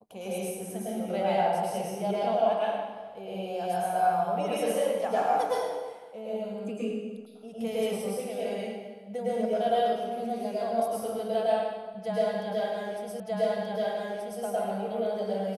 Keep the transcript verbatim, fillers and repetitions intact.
que es, es sentido real, o sea, que ir a trabajar eh, hasta morirse ya. Em, Sí, y que eso se quede de un día para el otro, que uno diga, no, esto es verdad, ya, ya, ya, nadie se- ya, ya, ya, nadie se está muriendo, ya, ya,